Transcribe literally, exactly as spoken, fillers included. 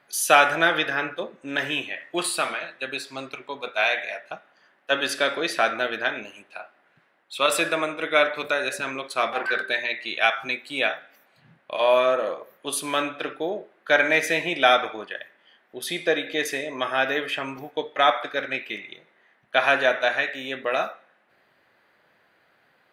साधना विधान तो नहीं है। उस समय जब इस मंत्र को बताया गया था तब इसका कोई साधना विधान नहीं था। स्वसिद्ध मंत्र का अर्थ होता है, जैसे हम लोग साबर करते हैं कि आपने किया और उस मंत्र को करने से ही लाभ हो जाए, उसी तरीके से महादेव शंभु को प्राप्त करने के लिए कहा जाता है कि ये बड़ा